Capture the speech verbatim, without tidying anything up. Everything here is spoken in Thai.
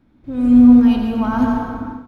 อืมไงดีวะ